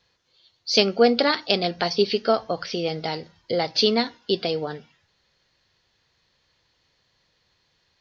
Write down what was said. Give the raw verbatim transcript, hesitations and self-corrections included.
Se encuentra en el Pacífico occidental: la China y Taiwán.